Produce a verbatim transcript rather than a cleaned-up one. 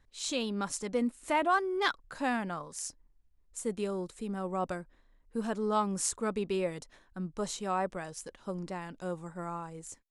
"She must have been fed on nut kernels," said the old female robber, who had a long scrubby beard and bushy eyebrows that hung down over her eyes.